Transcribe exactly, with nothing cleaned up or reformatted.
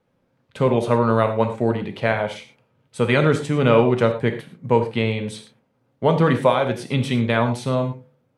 Total's hovering around one forty to cash. So the under is two and oh, which I've picked both games. one thirty-five, it's inching down some.